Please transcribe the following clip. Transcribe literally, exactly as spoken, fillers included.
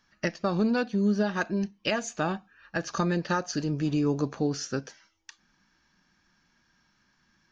Etwa hundert User hatten "Erster" als Kommentar zu dem Video gepostet.